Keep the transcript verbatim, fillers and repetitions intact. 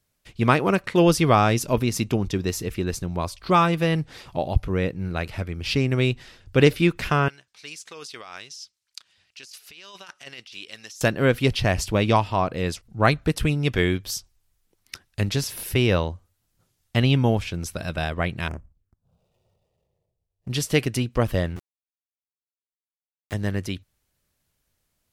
You might want to close your eyes. Obviously, don't do this if you're listening whilst driving or operating like heavy machinery. But if you can, please close your eyes. Just feel that energy in the center of your chest where your heart is, right between your boobs. And just feel any emotions that are there right now. And just take a deep breath in. And then a deep